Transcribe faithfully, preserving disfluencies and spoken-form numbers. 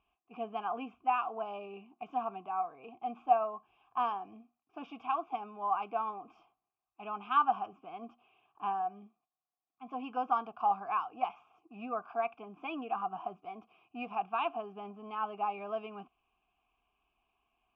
because then at least that way I still have my dowry. And so, um, so she tells him, well, I don't, I don't have a husband. Um, and so he goes on to call her out. Yes, you are correct in saying you don't have a husband. You've had five husbands, and now the guy you're living with